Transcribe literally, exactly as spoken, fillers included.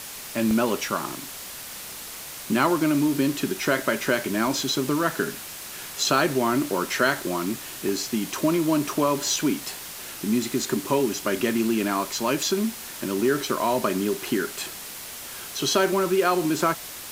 and Mellotron. Now we're going to move into the track-by-track analysis of the record. Side one, or track one, is the twenty-one twelve Suite. The music is composed by Geddy Lee and Alex Lifeson, and the lyrics are all by Neil Peart. So side one of the album is